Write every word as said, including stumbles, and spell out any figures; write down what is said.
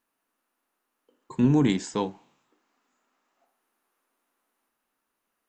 국물이 있어.